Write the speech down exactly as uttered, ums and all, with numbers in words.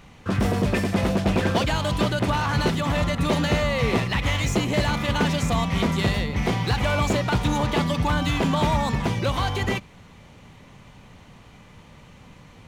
Regarde autour de toi, un avion est détourné. La guerre ici et la fait rage sans pitié. La violence est partout aux quatre coins du monde. Le rock est des...